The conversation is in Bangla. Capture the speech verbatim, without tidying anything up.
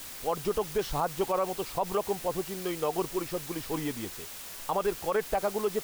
পর্যটকদের সাহায্য করার মতো সব রকম পথচিহ্নই নগর পরিষদগুলি সরিয়ে দিয়েছে। আমাদের করের টাকাগুলো যে